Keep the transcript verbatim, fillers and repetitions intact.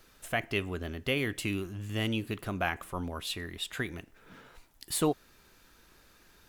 effective within a day or two, then you could come back for more serious treatment. So